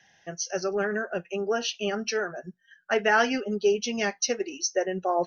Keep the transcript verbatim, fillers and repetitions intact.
As a learner of English and German, I value engaging activities that involve